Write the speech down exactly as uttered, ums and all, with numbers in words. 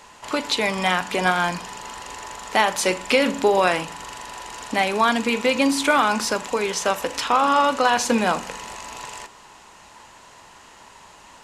Put your napkin on. That's a good boy. Now you want to be big and strong, so pour yourself a tall glass of milk.